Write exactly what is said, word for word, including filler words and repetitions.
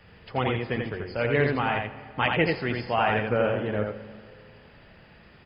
twentieth century. So here's my, my history slide of the, you know,